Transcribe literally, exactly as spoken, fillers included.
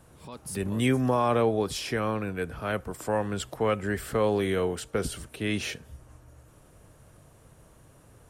The new model was shown in the high-performance Quadrifoglio specification.